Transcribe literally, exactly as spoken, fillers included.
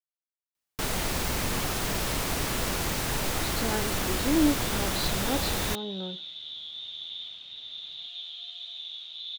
Установить будильник на восемнадцать ноль ноль.